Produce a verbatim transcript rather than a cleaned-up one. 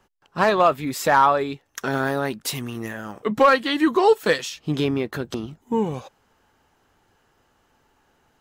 I love you, Sally. Uh, I like Timmy now. But I gave you goldfish. He gave me a cookie.